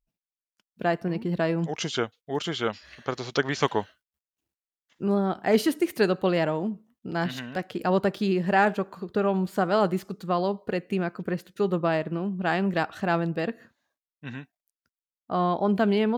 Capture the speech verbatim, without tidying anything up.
Brightone, keď hrajú. Určite, určite. Preto sú tak vysoko. No a ešte z tých stredopoliarov, náš mm-hmm. taký, alebo taký hráč, o ktorom sa veľa diskutovalo predtým, ako prestúpil do Bayernu, Ryan Gra- Gravenberch. Mm-hmm. Uh, on tam nie je moc